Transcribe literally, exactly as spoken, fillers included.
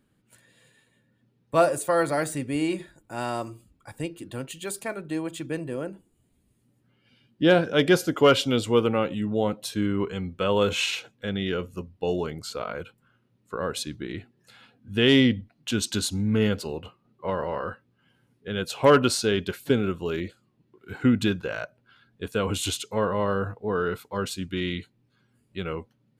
But as far as R C B, um, I think, don't you just kind of do what you've been doing? Yeah, I guess the question is whether or not you want to embellish any of the bowling side for R C B. They just dismantled R R, and it's hard to say definitively who did that. If that was just R R or if R C B, you know,